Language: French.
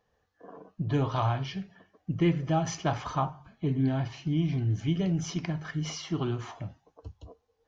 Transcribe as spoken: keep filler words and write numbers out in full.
De rage, Devdas la frappe et lui inflige une vilaine cicatrice sur le front.